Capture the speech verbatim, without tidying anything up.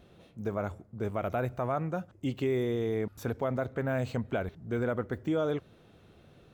desbaratar esta banda y que se les puedan dar penas ejemplares. Desde la perspectiva del